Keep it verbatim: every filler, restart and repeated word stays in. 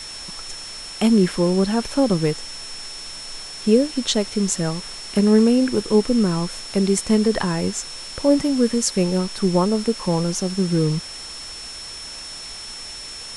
What any fool would have thought of it? Here he checked himself, and remained with open mouth and distended eyes, pointing with his finger to one of the corners of the room.